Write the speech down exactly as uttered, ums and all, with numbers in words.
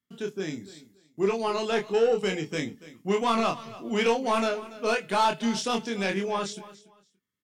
to things. We don't want to let go of anything. We want to. We don't want to let God do something that He wants to.